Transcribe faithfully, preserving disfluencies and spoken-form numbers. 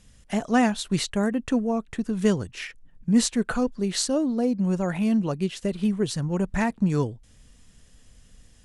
At last we started to walk to the village, Mister Copley so laden with our hand luggage that he resembled a pack mule.